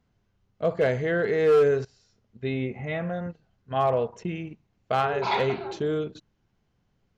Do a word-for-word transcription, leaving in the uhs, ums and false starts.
Okay, here is the Hammond Model T five eighty-two.